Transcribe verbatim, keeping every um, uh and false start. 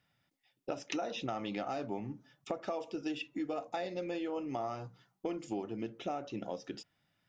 Das gleichnamige Album verkaufte sich über eine Million Mal und wurde mit Platin ausgezeichnet.